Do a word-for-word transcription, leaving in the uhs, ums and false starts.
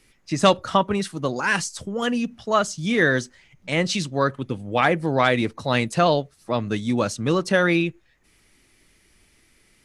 She's helped companies for the last twenty plus years, and she's worked with a wide variety of clientele from the U S military,